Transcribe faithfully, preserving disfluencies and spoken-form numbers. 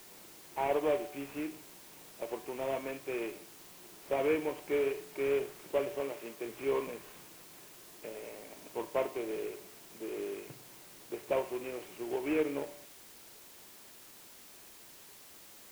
ardua, difícil. Afortunadamente sabemos que, que, cuáles son las intenciones eh, por parte de, de, de Estados Unidos y su gobierno.